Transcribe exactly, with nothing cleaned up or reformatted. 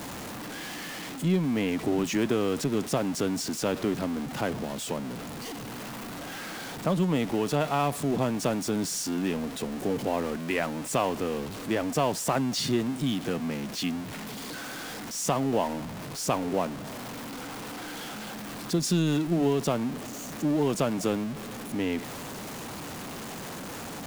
因为美国觉得这个战争实在对他们太划算了。当初美国在阿富汗战争十年，总共花了两兆的两兆三千亿的美金，伤亡上万。这次乌俄战乌俄战争，美